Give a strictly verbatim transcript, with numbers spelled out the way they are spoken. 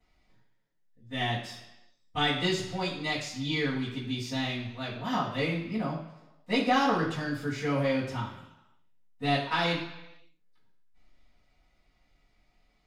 that by this point next year, we could be saying, like, wow, they, you know, they got a return for Shohei Ohtani. That I,